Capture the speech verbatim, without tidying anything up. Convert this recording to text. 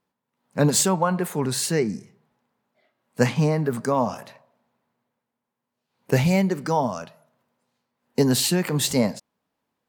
And it's so wonderful to see the hand of God. The hand of God in the circumstance